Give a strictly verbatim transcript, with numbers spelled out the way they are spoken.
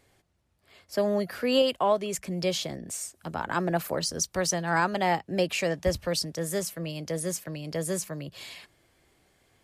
So when we create all these conditions about I'm going to force this person, or I'm going to make sure that this person does this for me and does this for me and does this for me,